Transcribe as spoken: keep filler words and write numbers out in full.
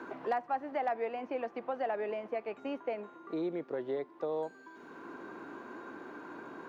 las fases de la violencia y los tipos de la violencia que existen. Y mi proyecto